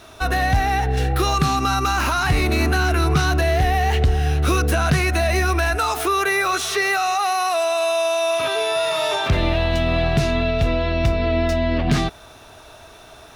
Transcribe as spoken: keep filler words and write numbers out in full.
このまま灰になるまで二人で夢のふりをしよう。